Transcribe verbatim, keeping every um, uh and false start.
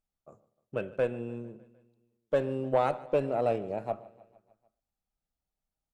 เหมือนเป็นเป็นวัดเป็นอะไรอย่างเงี้ยครับ